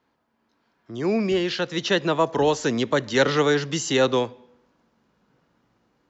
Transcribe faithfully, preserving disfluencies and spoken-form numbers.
Не умеешь отвечать на вопросы, не поддерживаешь беседу.